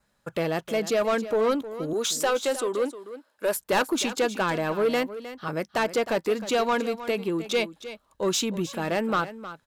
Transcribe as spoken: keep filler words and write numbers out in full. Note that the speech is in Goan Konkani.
हॉटेलांतलें जेवण पळोवन खूश जावचें सोडून रस्त्याकुशीच्या गाड्यावयल्यान हांवें ताचेखातीर जेवण विकतें घेवचें अशी भिकाऱ्यान माग